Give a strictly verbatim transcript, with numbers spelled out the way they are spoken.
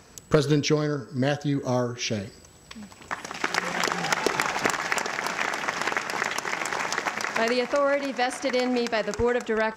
President Joyner, Matthew R. Shea. By the authority vested in me by the Board of Directors